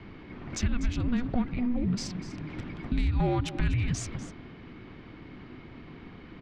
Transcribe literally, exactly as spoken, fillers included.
television, they've got enormously large bellies.